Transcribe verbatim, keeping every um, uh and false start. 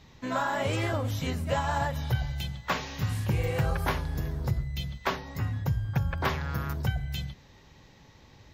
My heel, she's got skills.